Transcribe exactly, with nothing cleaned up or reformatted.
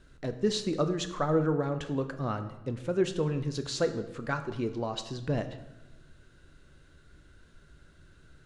At this the others crowded around to look on, and Featherstone in his excitement forgot that he had lost his bed.